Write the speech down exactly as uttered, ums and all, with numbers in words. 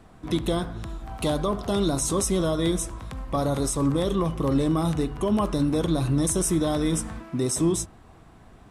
que adoptan las sociedades para resolver los problemas de cómo atender las necesidades de sus